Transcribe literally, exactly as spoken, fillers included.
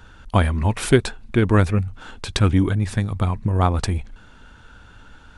I am not fit, dear brethren, to tell you anything about morality.